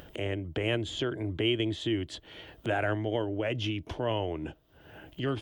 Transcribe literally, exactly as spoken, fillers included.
and ban certain bathing suits that are more wedgie prone. You're